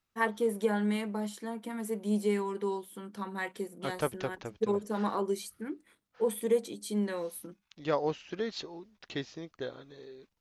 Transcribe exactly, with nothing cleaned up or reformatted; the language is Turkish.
herkes gelmeye başlarken mesela D J orada olsun, tam herkes Ha, tabii gelsin tabii tabii artık bir tabii. ortama alışsın. O süreç içinde olsun. Ya o süreç o kesinlikle yani